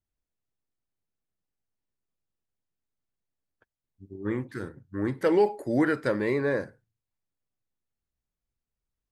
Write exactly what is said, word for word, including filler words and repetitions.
Muita, muita loucura também, né?